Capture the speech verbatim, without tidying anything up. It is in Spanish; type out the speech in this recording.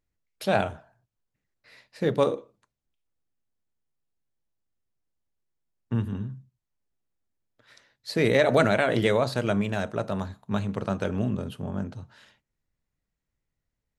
Claro. Sí, po- ujú. Sí, era, bueno, era, llegó a ser la mina de plata más, más importante del mundo en su momento.